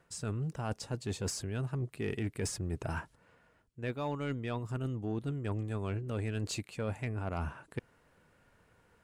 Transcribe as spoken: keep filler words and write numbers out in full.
말씀 다 찾으셨으면 함께 읽겠습니다. 내가 오늘 명하는 모든 명령을 너희는 지켜 행하라.